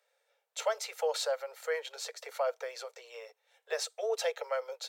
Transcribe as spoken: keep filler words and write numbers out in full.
twenty-four seven, three hundred sixty-five days of the year. Let's all take a moment